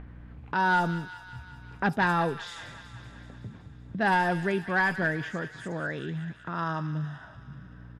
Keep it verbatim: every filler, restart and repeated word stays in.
um, about the Ray Bradbury short story, um,